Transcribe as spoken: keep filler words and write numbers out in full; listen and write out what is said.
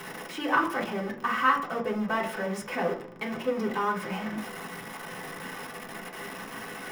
She offered him a half-open bud for his coat and pinned it on for him.